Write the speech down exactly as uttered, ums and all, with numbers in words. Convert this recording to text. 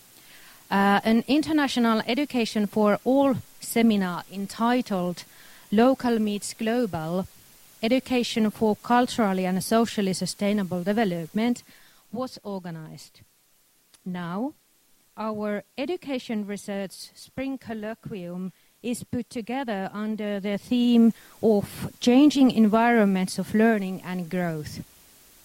Uh, an international Education for All seminar entitled Local Meets Global, Education for Culturally and Socially Sustainable Development was organized. Now, our Education Research Spring Colloquium is put together under the theme of Changing Environments of Learning and Growth.